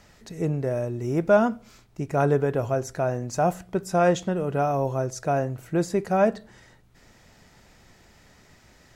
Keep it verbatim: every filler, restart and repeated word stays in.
In der Leber. Die Galle wird auch als Gallensaft bezeichnet oder auch als Gallenflüssigkeit.